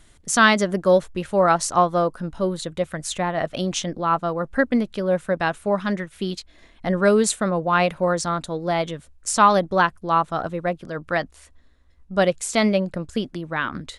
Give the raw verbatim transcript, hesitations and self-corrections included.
The sides of the gulf before us, although composed of different strata of ancient lava, were perpendicular for about four hundred feet and rose from a wide horizontal ledge of solid black lava of irregular breadth, but extending completely round.